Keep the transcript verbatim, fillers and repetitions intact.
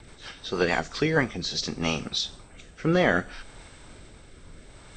so they have clear and consistent names. From there,